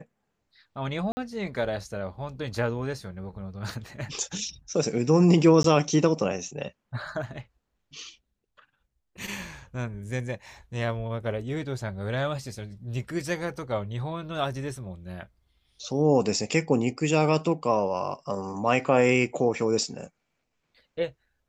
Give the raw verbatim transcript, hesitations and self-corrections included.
あの日本人からしたら本当に邪道ですよね、僕の音なんで。そうですね。うどんに餃子は聞いたことないですね。はい。なんで全然、いやもうだから、ゆうとさんが羨ましいですよ。肉じゃがとかは日本の味ですもんね。そうですね。結構肉じゃがとかは、あの、毎回好評ですね。え、